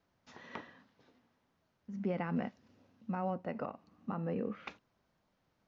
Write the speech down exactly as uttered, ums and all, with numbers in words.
Zbieramy. Mało tego, mamy już